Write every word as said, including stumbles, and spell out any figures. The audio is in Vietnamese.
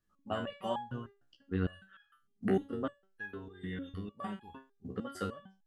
ba mẹ con thôi. Vì là bố tôi mất từ hồi tôi ba tuổi, bố tôi mất sớm.